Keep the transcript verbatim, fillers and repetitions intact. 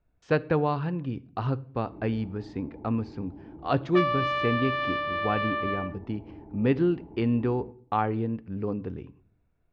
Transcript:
ꯁꯇꯋꯥꯍꯟꯒꯤ ꯑꯍꯛꯄ ꯑꯏꯕꯁꯤꯡ ꯑꯃꯁꯨꯡ ꯑꯆꯣꯏꯕ ꯁꯦꯟꯌꯦꯛꯀꯤ ꯋꯥꯔꯤ ꯑꯌꯥꯝꯕꯗꯤ ꯃꯤꯗꯜ ꯏꯟꯗꯣ ꯑꯥꯔꯌꯟ ꯂꯣꯟꯗ ꯂꯩ꯫